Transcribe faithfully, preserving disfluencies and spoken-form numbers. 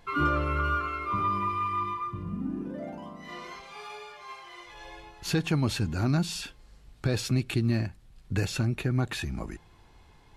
Sećamo se danas pesnikinje Desanke Maksimović.